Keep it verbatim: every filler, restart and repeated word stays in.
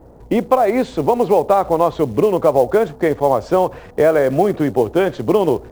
E para isso, vamos voltar com o nosso Bruno Cavalcante, porque a informação ela é muito importante. Bruno,